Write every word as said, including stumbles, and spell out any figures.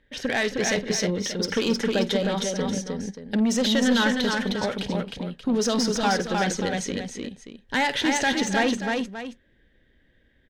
Throughout this episode was created by Jane Austen, a musician and artist from Orkney, who was also part of the residency. I actually started writing